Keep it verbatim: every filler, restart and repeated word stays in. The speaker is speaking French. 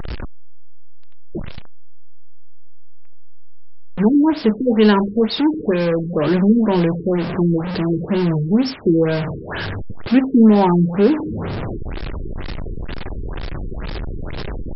Donc moi, c'est ça, j'ai l'impression que bon, le monde dans lequel on vit, c'est euh, plus ou moins un peu.